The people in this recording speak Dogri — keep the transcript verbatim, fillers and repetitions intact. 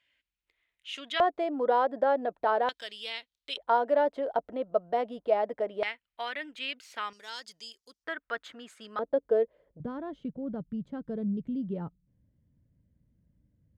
शुजा ते मुराद दा नबटारा करियै ते आगरा च अपने बब्बै गी कैद करियै औरंगजेब सामराज दी उत्तर पच्छमी सीमा तक्कर दारा शिकोह दा पीछा करन निकली गेआ।